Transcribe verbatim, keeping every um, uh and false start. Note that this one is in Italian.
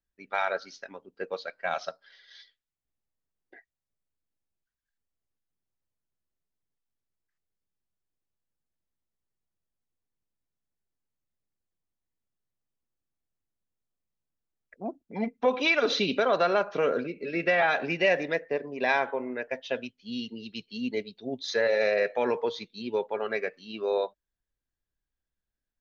ripara, sistema tutte cose a casa. Un un pochino sì, però dall'altro l'i- l'idea l'idea di mettermi là con cacciavitini, vitine, vituzze, polo positivo, polo negativo.